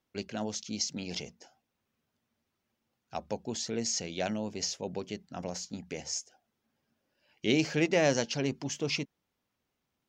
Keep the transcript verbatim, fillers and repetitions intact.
liknavostí smířit a pokusili se Janu vysvobodit na vlastní pěst. Jejich lidé začali pustošit